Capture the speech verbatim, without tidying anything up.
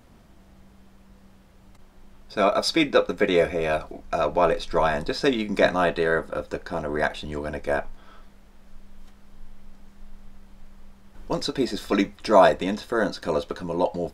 So I've speeded up the video here uh, while it's drying, just so you can get an idea of, of the kind of reaction you're going to get. Once a piece is fully dried, the interference colours become a lot more